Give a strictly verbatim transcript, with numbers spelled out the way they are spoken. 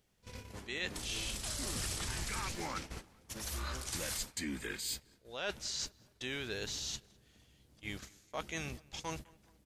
Bitch. Got one. Let's do this. Let's do this. You fucking punk